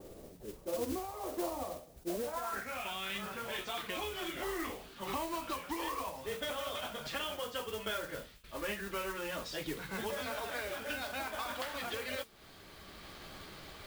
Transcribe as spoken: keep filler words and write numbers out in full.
America! Fine. Hey, talk to Poodle! Home of the Poodle! Tell him what's up with America. I'm angry about everything else. Thank you. Okay. I'm totally digging it.